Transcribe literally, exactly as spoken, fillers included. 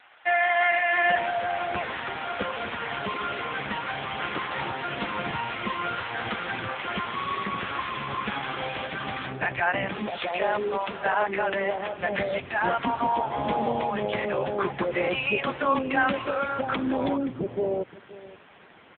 流れる時間の中でなくしたもの多いけどここで命が吹く